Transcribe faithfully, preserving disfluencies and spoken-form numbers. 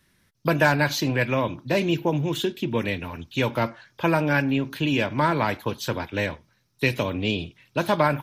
บรรดานักสิ่งแวดล้อมได้มีความรู้สึกที่บ่แน่นอนเกี่ยวกับพลังงานนิวเคลียร์มาหลายทศวรรษแล้วแต่ตอนนี้รัฐบาล